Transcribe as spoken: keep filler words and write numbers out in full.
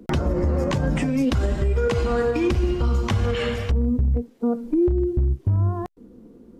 Dream.